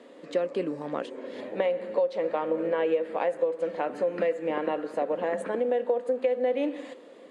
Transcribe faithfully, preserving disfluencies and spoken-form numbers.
Ճարկելու համար։ Մենք կոչ ենք անում նաև այս գործընթացում մեզ միանալ լուսավոր Հայաստանի մեր գործընկերներին